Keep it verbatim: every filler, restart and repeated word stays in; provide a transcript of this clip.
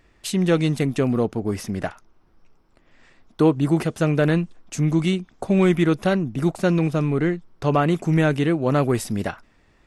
심적인 쟁점으로 보고 있습니다. 또 미국 협상단은 중국이 콩을 비롯한 미국산 농산물을 더 많이 구매하기를 원하고 있습니다.